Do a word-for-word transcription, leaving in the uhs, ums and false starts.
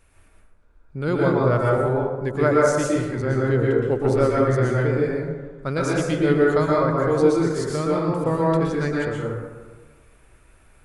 No one, therefore, neglects seeking his own good or preserving his own being, unless he be overcome by causes external and foreign to his nature.